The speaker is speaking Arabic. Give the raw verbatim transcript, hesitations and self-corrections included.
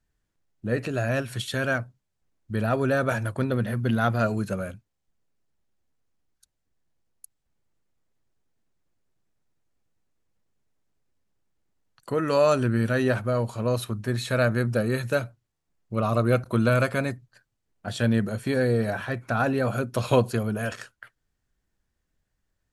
لقيت العيال في الشارع بيلعبوا لعبة احنا كنا بنحب نلعبها قوي زمان. كله اه اللي بيريح بقى وخلاص، والدير الشارع بيبدأ يهدى والعربيات كلها ركنت عشان يبقى فيه حتة عالية وحتة واطية من الآخر.